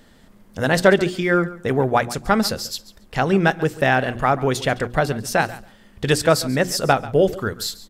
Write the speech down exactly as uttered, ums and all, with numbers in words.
And then I started to hear they were white supremacists. Kelly met with Thad and Proud Boys chapter president Seth to discuss myths about both groups,